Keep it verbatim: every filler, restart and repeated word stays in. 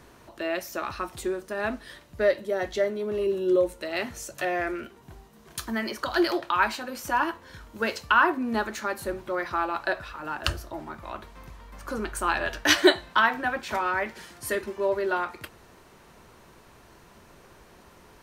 this, so I have two of them. But yeah, genuinely love this. Um, and then it's got a little eyeshadow set, which I've never tried Soap & Glory highlight uh, highlighters. Oh my god, it's because I'm excited. I've never tried Soap & Glory like